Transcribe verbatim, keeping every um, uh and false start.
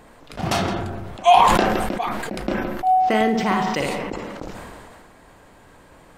Oh, fuck. Fantastic.